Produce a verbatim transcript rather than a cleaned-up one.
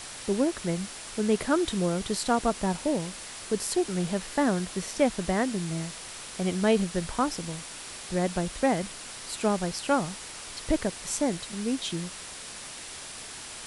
The workmen, when they come tomorrow to stop up that hole, would certainly have found the stiff abandoned there, and it might have been possible, thread by thread, straw by straw, to pick up the scent and reach you.